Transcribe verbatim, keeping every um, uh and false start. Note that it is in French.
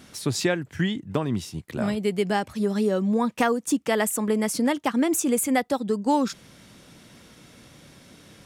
sociale, puis dans l'hémicycle. Oui, des débats a priori moins chaotiques qu'à l'Assemblée nationale, car même si les sénateurs de gauche